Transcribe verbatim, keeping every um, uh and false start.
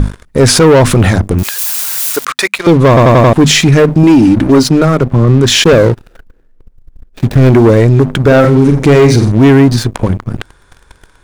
as so often happened, the particular vase which she had need was not upon the shelf. She turned away and looked about her with a gaze of weary disappointment.